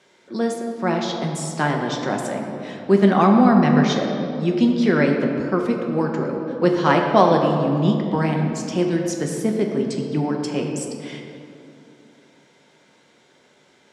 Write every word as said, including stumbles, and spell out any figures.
Fresh and stylish dressing. With an Armoire membership, you can curate the perfect wardrobe with high-quality, unique brands tailored specifically to your taste.